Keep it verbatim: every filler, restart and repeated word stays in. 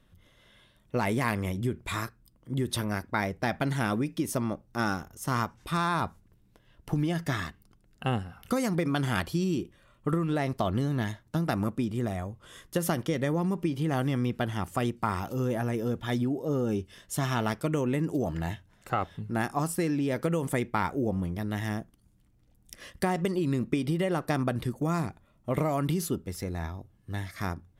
หลายอย่างเนี่ยหยุดพักหยุดชะงักไปแต่ปัญหาวิกฤตสมอ่าสภาพภูมิอากาศก็ยังเป็นปัญหาที่รุนแรงต่อเนื่องนะตั้งแต่เมื่อปีที่แล้วจะสังเกตได้ว่าเมื่อปีที่แล้วเนี่ยมีปัญหาไฟป่าเอ่ยอะไรเอ่ยพายุเอ่ยสหรัฐก็โดนเล่นอ่วมนะครับนะออสเตรเลียก็โดนไฟป่าอ่วมเหมือนกันนะฮะกลายเป็นอีกหนึ่งปีที่ได้รับการบันทึกว่าร้อนที่สุดไปเสียแล้วนะครับ